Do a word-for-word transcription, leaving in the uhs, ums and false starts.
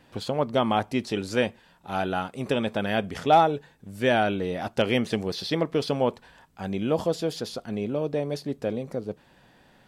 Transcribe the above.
פרסומות גם העתיד של זה על האינטרנט הנייד בכלל, ועל אתרים שמבוססים על פרסומות. אני לא חושב, ש... אני לא יודע אם יש לי את הלינק הזה.